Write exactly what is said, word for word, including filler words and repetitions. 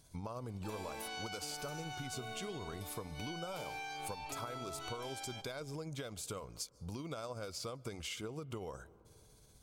Mom in your life with a stunning piece of jewelry from Blue Nile. From timeless pearls to dazzling gemstones, Blue Nile has something she'll adore.